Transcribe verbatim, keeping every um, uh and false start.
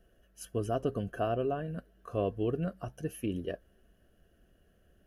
Sposato con Caroline, Coburn ha tre figlie.